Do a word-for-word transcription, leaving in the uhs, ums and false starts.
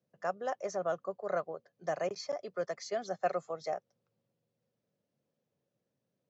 Destacable és el balcó corregut, de reixa i proteccions de ferro forjat.